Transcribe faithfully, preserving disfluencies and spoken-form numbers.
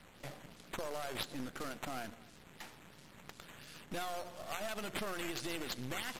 to our lives in the current time. Now, I have an attorney. His name is Matt